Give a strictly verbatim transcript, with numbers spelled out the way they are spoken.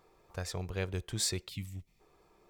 bref, de tout ce qui vous